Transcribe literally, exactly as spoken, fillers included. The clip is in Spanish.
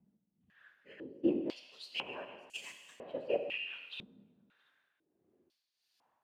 Los dientes posteriores eran anchos y aplanados.